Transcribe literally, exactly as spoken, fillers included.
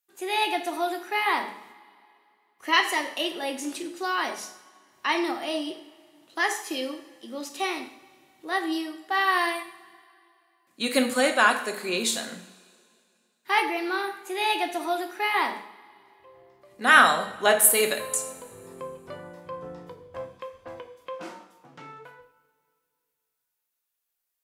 Today I got to hold a crab. Crabs have eight legs and two claws. I know eight plus two equals ten. Love you. Bye. You can play back the creation. Hi, Grandma. Today I got to hold a crab. Now, let's save it.